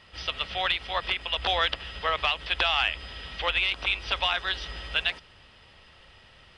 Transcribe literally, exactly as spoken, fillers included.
Of the forty-four people aboard were about to die. For the eighteen survivors, the next